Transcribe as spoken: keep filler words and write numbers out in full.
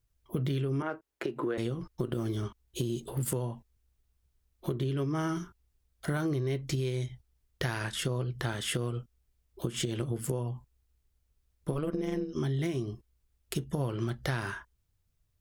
Odilo mag kigweyo odonyo i uvo. Odilo ma rangine tie tachol tachol ochielo uvo. Polo nen maleng ki pol matar.